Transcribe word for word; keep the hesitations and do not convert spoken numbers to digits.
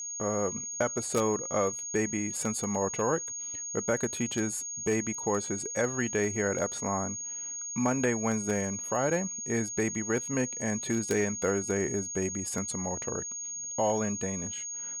um, episode of Baby Sensomotoric. Rebecca teaches baby courses every day here at Epsilon. Monday, Wednesday, and Friday is Baby Rhythmic, and Tuesday and Thursday is Baby Sensomotoric, all in Danish.